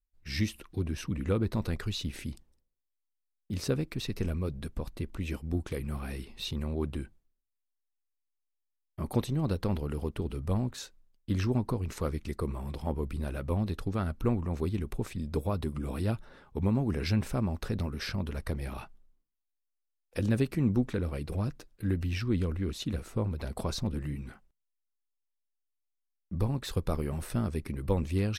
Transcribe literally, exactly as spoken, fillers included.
juste au-dessous du lobe étant un crucifix. Il savait que c'était la mode de porter plusieurs boucles à une oreille, sinon aux deux. En continuant d'attendre le retour de Banks, il joua encore une fois avec les commandes, rembobina la bande et trouva un plan où l'on voyait le profil droit de Gloria au moment où la jeune femme entrait dans le champ de la caméra. Elle n'avait qu'une boucle à l'oreille droite, le bijou ayant lui aussi la forme d'un croissant de lune. Banks reparut enfin avec une bande vierge